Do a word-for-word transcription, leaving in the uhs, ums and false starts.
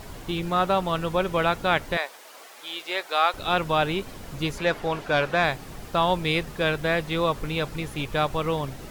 टीमा दा मनोबल बड़ा घट्ट ऐ की जे गाह्क हर बारी जिसलै फोन करदा ऐ तां ओह् मेद करदा ऐ जे ओह् अपनी-अपनी सीटा पर होन।